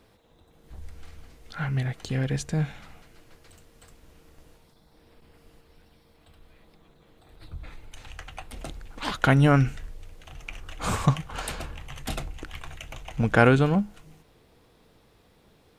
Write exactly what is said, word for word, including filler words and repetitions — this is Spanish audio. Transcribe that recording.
Ah, mira, aquí, a ver este. Ah, cañón. Muy caro eso, ¿no?